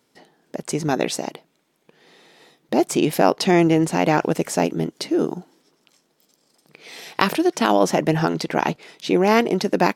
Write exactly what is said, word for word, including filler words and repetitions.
Betsy's mother said. Betsy felt turned inside out with excitement, too. After the towels had been hung to dry, she ran into the back